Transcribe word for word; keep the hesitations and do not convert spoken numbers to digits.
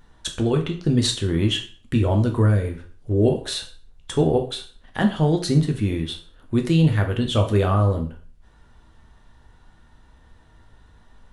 exploiting the mysteries beyond the grave, walks, talks, and holds interviews with the inhabitants of the island.